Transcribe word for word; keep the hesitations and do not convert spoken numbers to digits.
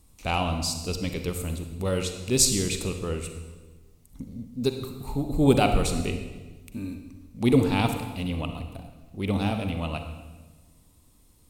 balance does make a difference. Whereas this year's Clippers, the, who, who would that person be? Mm. We don't have anyone like that. We don't have anyone like